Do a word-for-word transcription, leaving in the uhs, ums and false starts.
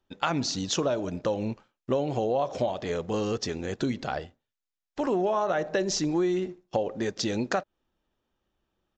暗时出来运动，拢互我看到无情的对待。不如我来展行为，互热情甲